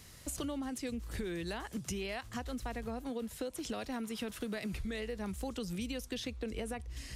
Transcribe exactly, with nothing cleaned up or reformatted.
Astronom Hans-Jürgen Köhler, der hat uns weitergeholfen. Rund vierzig Leute haben sich heute früh bei ihm gemeldet, haben Fotos, Videos geschickt und er sagt,